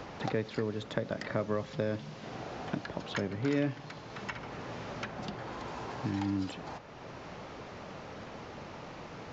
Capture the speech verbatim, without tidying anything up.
To go through, we'll just take that cover off there. It pops over here. And